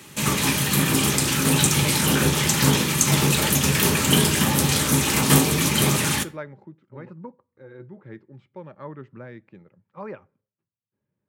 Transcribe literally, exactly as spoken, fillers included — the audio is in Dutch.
Het lijkt me goed. Hoe heet dat boek? Uh, het boek heet Ontspannen ouders, blije kinderen. Oh ja.